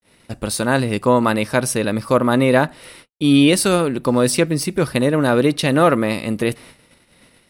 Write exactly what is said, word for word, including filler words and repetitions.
personales de cómo manejarse de la mejor manera. Y eso, como decía al principio, genera una brecha enorme entre